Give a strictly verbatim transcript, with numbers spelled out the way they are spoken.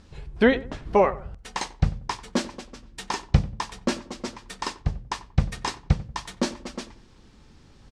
Three, four.